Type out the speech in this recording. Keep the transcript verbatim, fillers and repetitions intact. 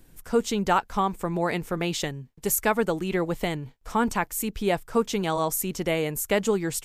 coaching dot com for more information. Discover the leader within. Contact C P F Coaching L L C today and schedule your